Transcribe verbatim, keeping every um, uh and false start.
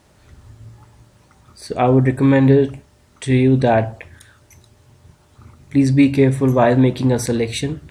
So I would recommend it to you that please be careful while making a selection.